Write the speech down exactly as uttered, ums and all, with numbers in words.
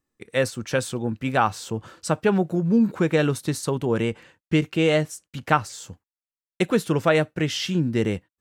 è successo con Picasso, sappiamo comunque che è lo stesso autore perché è Picasso. E questo lo fai a prescindere